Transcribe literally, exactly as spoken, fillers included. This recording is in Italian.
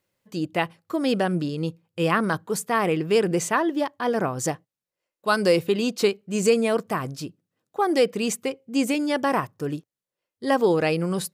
come i bambini e ama accostare il verde salvia al rosa. Quando è felice disegna ortaggi, quando è triste disegna barattoli. Lavora in uno studio